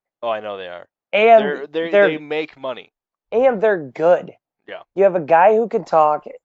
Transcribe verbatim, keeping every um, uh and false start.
Oh, I know they are. And they're, they're, they're, they make money. And they're good. Yeah. You have a guy who can talk,